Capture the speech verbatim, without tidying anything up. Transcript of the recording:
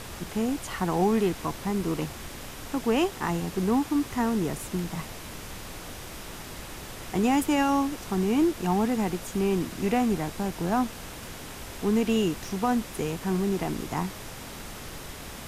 한테 잘 어울릴 법한 노래, 혁오의 I have no hometown 이었습니다. 안녕하세요. 저는 영어를 가르치는 유란이라고 하고요. 오늘이 두 번째 방문이랍니다.